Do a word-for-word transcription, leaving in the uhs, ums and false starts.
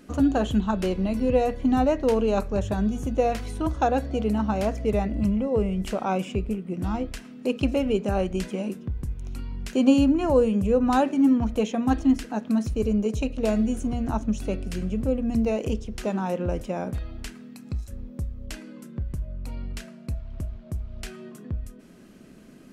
Altıntaşın haberine göre finale doğru yaklaşan dizide Füsun karakterine hayat veren ünlü oyuncu Ayşegül Günay ekibe veda edecek. Deneyimli oyuncu Mardin'in muhteşem atmosferinde çekilen dizinin altmış sekizinci bölümünde ekipten ayrılacak.